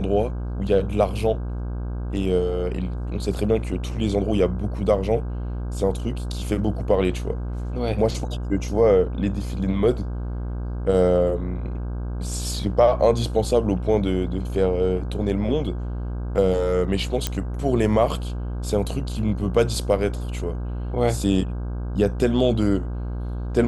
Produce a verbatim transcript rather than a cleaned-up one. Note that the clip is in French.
endroits où il y a de l'argent. Et, euh, et on sait très bien que tous les endroits où il y a beaucoup d'argent, c'est un truc qui fait beaucoup parler, tu vois. Ouais. Moi, je pense que, tu vois, les défilés de mode, euh, c'est pas indispensable au point de, de faire euh, tourner le monde. Euh, mais je pense que pour les marques, c'est un truc qui ne peut pas disparaître, tu vois. Ouais. C'est, il y a tellement de,